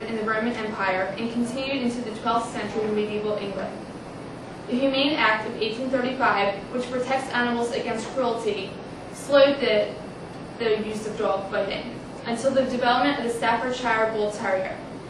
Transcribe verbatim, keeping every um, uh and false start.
in the Roman Empire and continued into the twelfth century in medieval England. The Humane Act of eighteen thirty-five, which protects animals against cruelty, slowed the, the use of dog fighting until the development of the Staffordshire Bull Terrier.